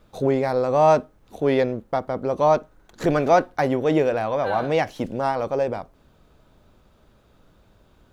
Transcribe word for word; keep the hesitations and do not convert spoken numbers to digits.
คุยกันแล้วก็คุยกันแป๊บๆแล้วก็คือมันก็อายุก็เยอะแล้วก็แบบว่าไม่อยากคิดมากแล้วก็เลยแบบ